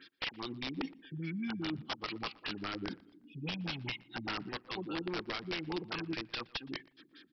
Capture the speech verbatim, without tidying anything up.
about it. Yeah, about it. What other about it? What other stuff to do?